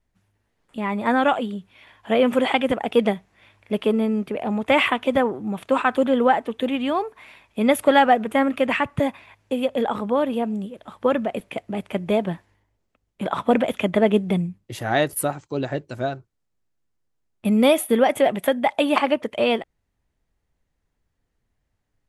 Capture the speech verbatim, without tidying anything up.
يعني انا رأيي رأيي المفروض حاجة تبقى كده. لكن ان تبقى متاحة كده ومفتوحة طول الوقت وطول اليوم، الناس كلها بقت بتعمل كده. حتى ال- الاخبار يا ابني، الاخبار بقت ك... بقت كدابة. الاخبار بقت كدابة جدا. اشاعات صح في كل حته فعلا. الناس دلوقتي بقت بتصدق اي حاجة بتتقال.